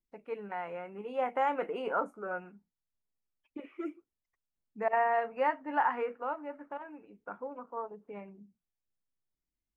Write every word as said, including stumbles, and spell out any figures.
تاكلنا يعني ليه هتعمل ايه اصلا؟ ده بجد لا هيطلعوا بجد فعلا يفتحونا خالص يعني.